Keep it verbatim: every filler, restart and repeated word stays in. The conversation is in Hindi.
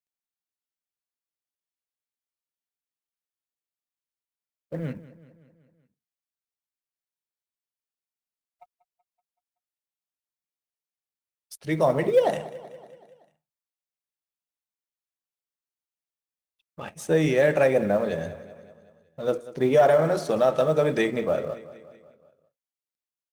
हुँ। स्त्री कॉमेडी है? भाई सही है, ट्राई करना है मुझे। मतलब स्त्री के बारे में मैंने सुना था, मैं कभी देख नहीं पाया।